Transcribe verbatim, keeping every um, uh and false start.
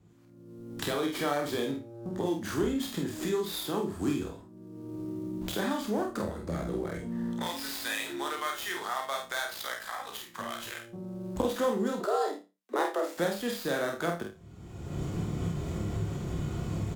Kelly chimes in, well, dreams can feel so real. So how's work going, by the way? Well, it's the same. What about you? How about that psychology project? Well, it's going real good. My professor said I've got the